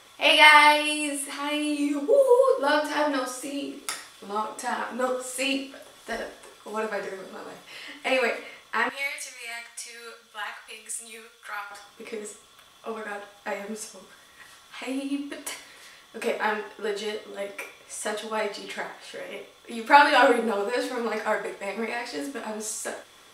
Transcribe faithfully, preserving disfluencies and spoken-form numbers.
Hey guys, hi, woo, long time no see, long time no see, the, what am I doing with my life? Anyway, I'm here to react to Blackpink's new Dropped because, oh my god, I am so hyped. Okay, I'm legit like such Y G trash, right? You probably already know this from like our Big Bang reactions, but I'm so,